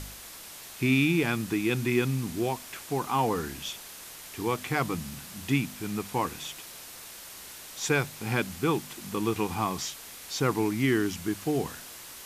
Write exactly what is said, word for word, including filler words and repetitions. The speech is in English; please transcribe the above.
He and the Indian walked for hours to a cabin deep in the forest. Seth had built the little house several years before.